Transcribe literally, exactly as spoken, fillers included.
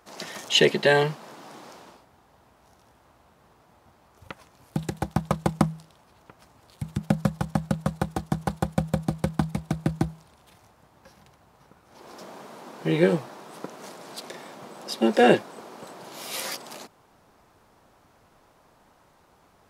Shake it down. There you go. It's not bad.